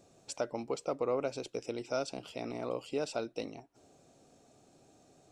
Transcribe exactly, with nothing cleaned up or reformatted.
Está compuesta por obras especializadas en genealogía salteña.